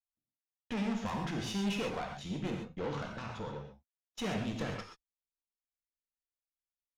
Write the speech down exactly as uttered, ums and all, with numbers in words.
对于防治心血管疾病有很大作用，建议在